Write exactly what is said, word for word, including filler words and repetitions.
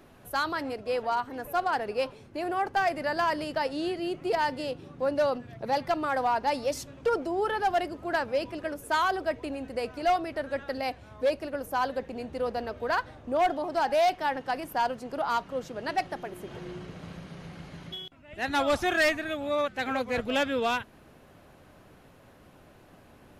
ಸಾಮಾನ್ಯರಿಗೆ ವಾಹನ ಸವಾರರಿಗೆ ನೀವು ನೋಡ್ತಾ ಇದ್ದೀರಲ್ಲ ಅಲ್ಲಿ ಈಗ ಈ ರೀತಿಯಾಗಿ ಒಂದು ವೆಲ್ಕಮ್ ಮಾಡುವಾಗ ಎಷ್ಟು ದೂರದವರೆಗೂ ಕೂಡ ವೆಹಿಕಲ್ಗಳು ಸಾಲುಗಟ್ಟಿ ನಿಂತಿದೆ, ಕಿಲೋಮೀಟರ್ ಗಟ್ಟಲೆ ವೆಹಿಕಲ್ಗಳು ಸಾಲುಗಟ್ಟಿ ನಿಂತಿರೋದನ್ನ ಕೂಡ ನೋಡಬಹುದು. ಅದೇ ಕಾರಣಕ್ಕಾಗಿ ಸಾರ್ವಜನಿಕರು ಆಕ್ರೋಶವನ್ನ ವ್ಯಕ್ತಪಡಿಸಿದ್ದಾರೆ. ನಾವು ಹೊಸೂರು ರೈತರಿಗೆ ಹೂವು ತಗೊಂಡು ಹೋಗ್ತಾರೆ, ಗುಲಾಬಿ ಹೂವು